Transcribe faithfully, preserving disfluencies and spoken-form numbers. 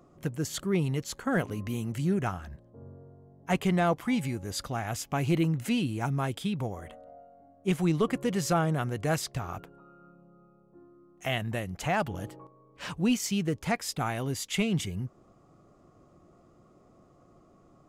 of the screen it's currently being viewed on. I can now preview this class by hitting V on my keyboard. If we look at the design on the desktop and then tablet, we see the text style is changing